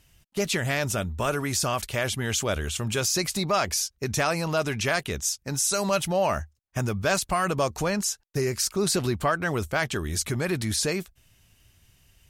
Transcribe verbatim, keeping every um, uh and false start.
Get your hands on buttery soft cashmere sweaters from just sixty bucks, Italian leather jackets, and so much more. And the best part about Quince, they exclusively partner with factories committed to safe,